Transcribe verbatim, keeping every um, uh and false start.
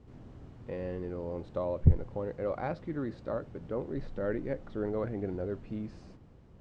and it'll install up here in the corner. It'll ask you to restart, but don't restart it yet, because we're going to go ahead and get another piece